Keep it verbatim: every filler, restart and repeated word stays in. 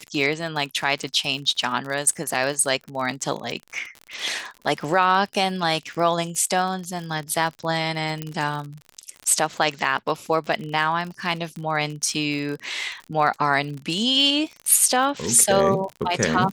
gears and like tried to change genres because I was like more into like like rock and like Rolling Stones and Led Zeppelin and um, stuff like that before, but now I'm kind of more into more R and B stuff. Okay, so my okay. top